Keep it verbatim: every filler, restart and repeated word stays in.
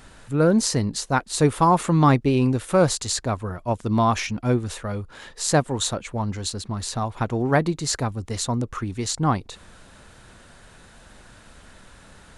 I've learned since that, so far from my being the first discoverer of the Martian overthrow, several such wanderers as myself had already discovered this on the previous night.